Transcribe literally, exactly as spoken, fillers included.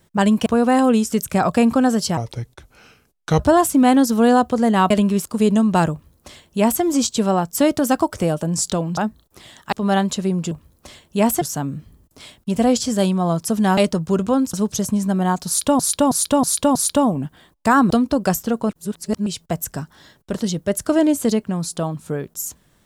Malinké pojového lístické okénko na začátek. Kapela si jméno zvolila podle nápadu lingvistů v jednom baru. Já jsem zjišťovala, co je to za koktejl, ten Stone a pomerančovým džu. Já jsem sem. Mě teda ještě zajímalo, co v názvu je to bourbon, zvuk přesně znamená to Stone, Stone, Stone, Stone, Stone. Kam? V tomto gastrokonzultní pecka, protože peckoviny se řeknou Stone Fruits.